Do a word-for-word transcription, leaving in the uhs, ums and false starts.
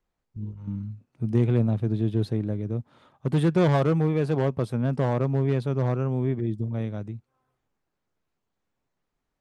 हम्म, तो देख लेना फिर तुझे जो सही लगे तो। और तुझे तो हॉरर मूवी वैसे बहुत पसंद है, तो हॉरर मूवी ऐसा तो हॉरर मूवी भेज दूंगा एक आधी।